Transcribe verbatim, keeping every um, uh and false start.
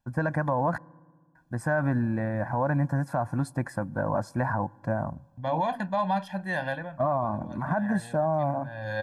قلت لك يا بواخ، بسبب الحوار ان انت تدفع فلوس تكسب بقى، واسلحه وبتاع. بقى واخد بقى وما عادش حد غالبا بيلعبها اه دلوقتي محدش يعني. يمكن اه